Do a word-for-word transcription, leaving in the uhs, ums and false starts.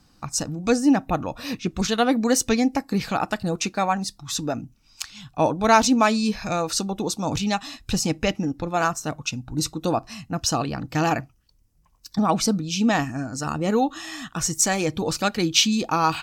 A C. Vůbec nenapadlo, že požadavek bude splněn tak rychle a tak neočekávaným způsobem. Odboráři mají v sobotu osmého října přesně pět minut po dvanácté o čem diskutovat, napsal Jan Keller. No a už se blížíme závěru a sice je tu Oskar Krejčí a